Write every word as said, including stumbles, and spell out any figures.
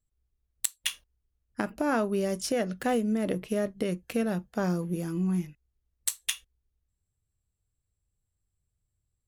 apar wiye acel ka imedo ki adek kelo apar wiye angwen.